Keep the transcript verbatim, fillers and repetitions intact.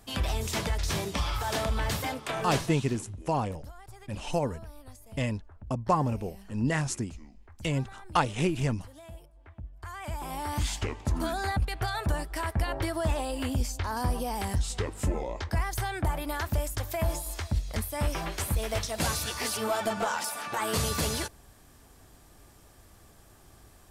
I think it is vile and horrid and abominable and nasty, and I hate him. Step three. Pull up your bumper, cock up your waist. Oh yeah. Step four. Grab somebody now face to face and say, say that you're bossy cause you are the boss. Buy anything you